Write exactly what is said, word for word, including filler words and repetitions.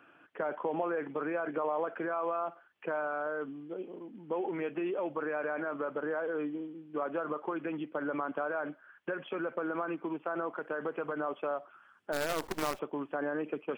کە کۆمەڵێک بڕیار گەڵاڵە کراوە کە بەو ئومێدەی ئەو بڕیارانە بە دوجار بە کۆی دەنگی پەرلەمانتاران دەربچێت لە پەرلەمانی کوردستانەوە کە تایبەتە بە ناوچە ئەو ناوچە کوردستانیانەی کە